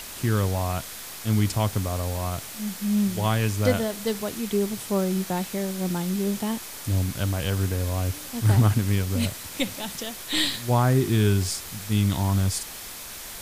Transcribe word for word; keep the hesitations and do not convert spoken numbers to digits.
hear a lot and we talk about a lot. Mm-hmm. Why is that? Did, the, did what you do before you got here remind you of that? No, in my everyday life okay. reminded me of that. Okay, gotcha. Why is being honest